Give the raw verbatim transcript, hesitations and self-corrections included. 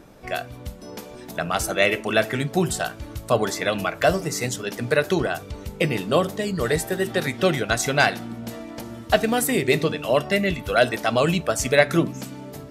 La masa de aire polar que lo impulsa favorecerá un marcado descenso de temperatura en el norte y noreste del territorio nacional, además de evento de norte en el litoral de Tamaulipas y Veracruz.